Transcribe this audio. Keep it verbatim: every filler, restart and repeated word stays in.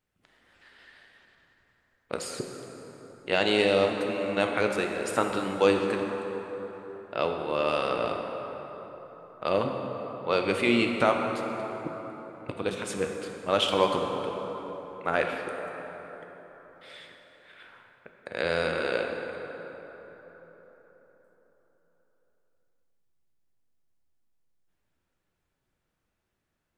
بس يعني آه، ممكن نعمل حاجات زي ستاند الموبايل كده، او اه آه، ويبقى في بتاع كلية حاسبات ملهاش علاقة بالموضوع، انا عارف. آه